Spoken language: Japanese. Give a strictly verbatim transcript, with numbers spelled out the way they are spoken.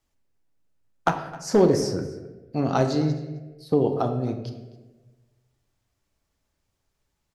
あ、そうです。うん、味、そう、あのね、き